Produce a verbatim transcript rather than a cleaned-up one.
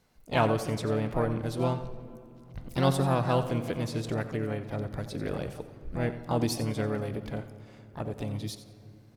Yeah, all those things are really important as well. And also how health and fitness is directly related to other parts of your life, right? All these things are related to other things. You